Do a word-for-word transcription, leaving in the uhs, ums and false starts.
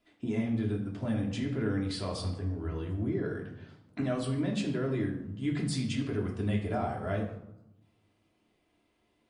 He aimed it at the planet Jupiter and he saw something really weird. Now, as we mentioned earlier, you can see Jupiter with the naked eye, right?